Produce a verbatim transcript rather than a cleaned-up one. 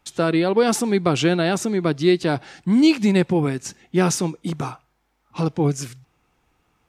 starý, alebo ja som iba žena, ja som iba dieťa. Nikdy nepovedz, ja som iba. Ale povedz,